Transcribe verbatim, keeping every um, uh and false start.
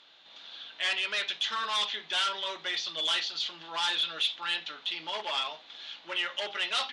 And you may have to turn off your download based on the license from Verizon or Sprint or T-Mobile when you're opening up